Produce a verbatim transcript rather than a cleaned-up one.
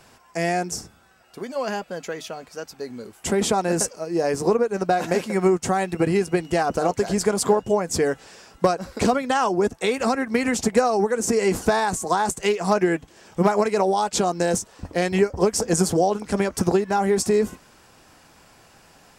And do we know what happened to Trayshawn? Because that's a big move. Trayshawn is, uh, yeah, he's a little bit in the back, making a move, trying to, but he has been gapped. I don't okay. think he's going to score points here. But coming now with eight hundred meters to go, we're going to see a fast last eight hundred. We might want to get a watch on this. And you, looks, is this Walden coming up to the lead now here, Steve?